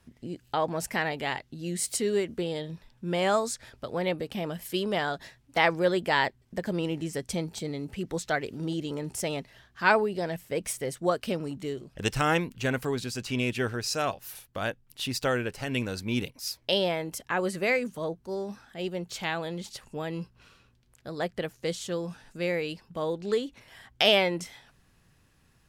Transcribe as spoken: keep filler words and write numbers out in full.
you almost kind of got used to it being males. But when it became a female, that really got the community's attention, and people started meeting and saying, how are we going to fix this? What can we do? At the time, Jennifer was just a teenager herself, but she started attending those meetings. And I was very vocal. I even challenged one elected official very boldly. And